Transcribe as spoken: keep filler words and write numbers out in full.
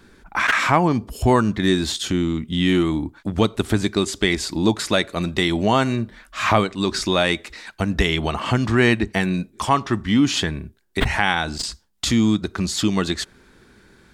how important it is to you what the physical space looks like on day one, how it looks like on day one hundred, and contribution it has to the consumer's experience.